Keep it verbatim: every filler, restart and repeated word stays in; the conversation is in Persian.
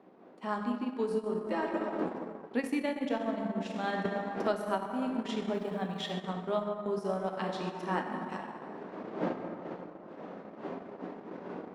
تغییری بزرگ در راه بود. رسیدن جهان هوشمند تا صفحه گوشی‌های همیشه همراه اوضاع را عجیب‌تر می‌کرد.